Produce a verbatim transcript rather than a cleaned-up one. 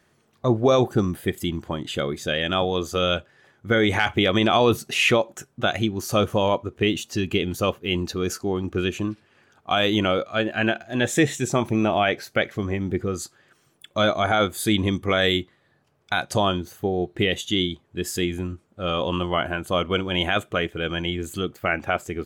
a welcome fifteen points, shall we say. And I was uh, very happy. I mean, I was shocked that he was so far up the pitch to get himself into a scoring position. I, you know, I, and an assist is something that I expect from him because I, I have seen him play at times for P S G this season uh, on the right-hand side when, when he has played for them, and he's looked fantastic as